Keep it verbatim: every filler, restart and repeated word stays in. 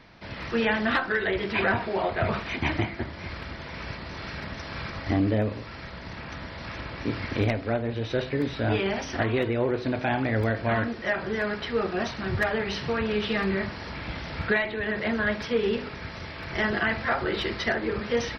We are not related to Ralph Waldo. And uh, you have brothers or sisters? Uh, yes. Are you the oldest in the family, or where? where? Um, there, there were two of us. My brother is four years younger, graduate of M I T, and I probably should tell you his